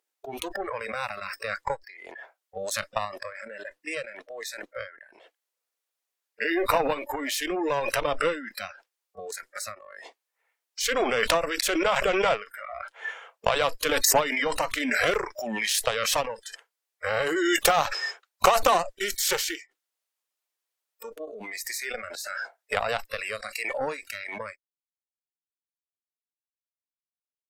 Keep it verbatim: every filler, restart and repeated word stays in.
Kun Tupun oli määrä lähteä kotiin, Uuseppa antoi hänelle pienen puisen pöydän. Niin kauan kuin sinulla on tämä pöytä, Uuseppa sanoi. Sinun ei tarvitse nähdä nälkää. Ajattelet vain jotakin herkullista ja sanot, pöytä, kata itsesi. Tupu ummisti silmänsä ja ajatteli jotakin oikein maittaa.